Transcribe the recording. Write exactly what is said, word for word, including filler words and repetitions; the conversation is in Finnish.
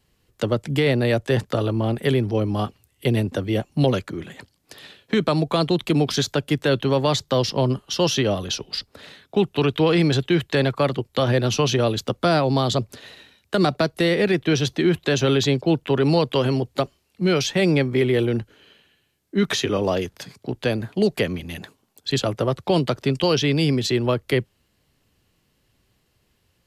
geenejä tehtailemaan elinvoimaa enentäviä molekyylejä. Hyypän mukaan tutkimuksista kiteytyvä vastaus on sosiaalisuus. Kulttuuri tuo ihmiset yhteen ja kartuttaa heidän sosiaalista pääomaansa. Tämä pätee erityisesti yhteisöllisiin kulttuurimuotoihin, mutta myös hengenviljelyn yksilölajit, kuten lukeminen, sisältävät kontaktin toisiin ihmisiin, vaikkei